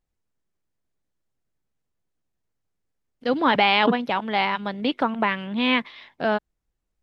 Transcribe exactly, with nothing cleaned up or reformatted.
Đúng rồi bà, quan trọng là mình biết cân bằng ha.